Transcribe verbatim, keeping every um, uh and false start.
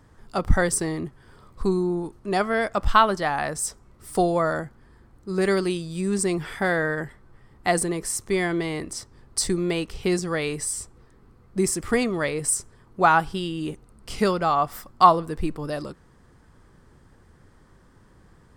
a person who never apologized for literally using her as an experiment to make his race the supreme race while he killed off all of the people that looked.